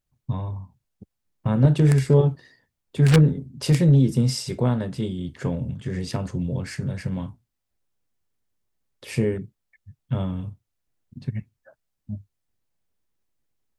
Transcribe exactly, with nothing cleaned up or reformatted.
哦。啊，那就是说，就是说你其实你已经习惯了这一种就是相处模式了，是吗？是，嗯，就是。